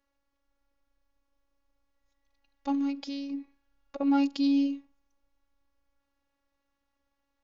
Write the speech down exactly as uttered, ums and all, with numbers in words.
Помоги, помоги.